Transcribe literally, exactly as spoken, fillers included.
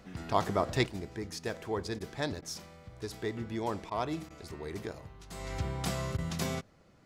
Talk about taking a big step towards independence. This Baby Bjorn potty is the way to go.